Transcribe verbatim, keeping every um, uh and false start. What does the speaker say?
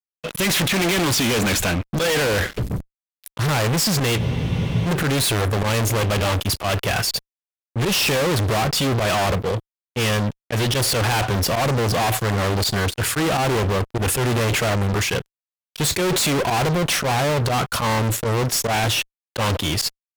Thanks for tuning in. We'll see you guys next time. Later. Hi, this is Nate, the producer of the Lions Led by Donkeys podcast. This show is brought to you by Audible, and as it just so happens, Audible is offering our listeners a free audiobook with a thirty-day trial membership. Just go to audibletrial.com forward slash donkeys.